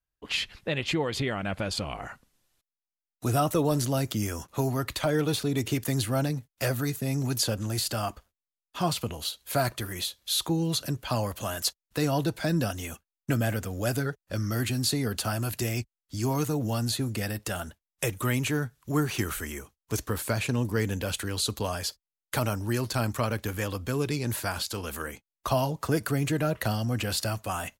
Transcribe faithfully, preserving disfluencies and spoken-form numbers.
then it's yours here on F S R. Without the ones like you, who work tirelessly to keep things running, everything would suddenly stop. Hospitals, factories, schools, and power plants, they all depend on you. No matter the weather, emergency, or time of day, you're the ones who get it done. At Grainger, we're here for you with professional-grade industrial supplies. Count on real-time product availability and fast delivery. Call, click Grainger dot com, or just stop by.